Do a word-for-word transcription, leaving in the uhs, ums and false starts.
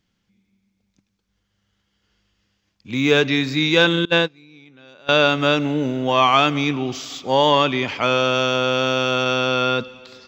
ليجزي الذين آمنوا وعملوا الصالحات